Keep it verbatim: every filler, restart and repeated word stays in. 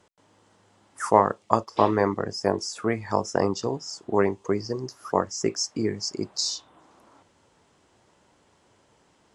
Four Outlaw members and three Hells Angels were imprisoned for six years each.